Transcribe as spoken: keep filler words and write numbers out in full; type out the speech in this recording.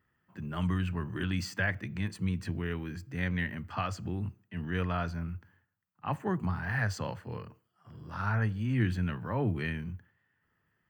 the numbers were really stacked against me to where it was damn near impossible, and realizing I've worked my ass off for a lot of years in a row, and